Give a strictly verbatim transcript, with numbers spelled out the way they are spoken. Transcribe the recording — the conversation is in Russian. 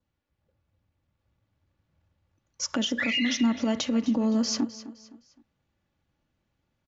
Скажи, как можно оплачивать голосом?